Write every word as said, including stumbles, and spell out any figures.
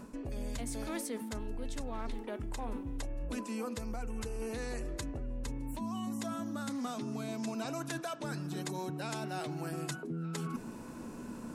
Exclusive from Gucci Warp dot com. With the on them balule. Fusa mama mwe. Munaloche da bwanje go dala mwe.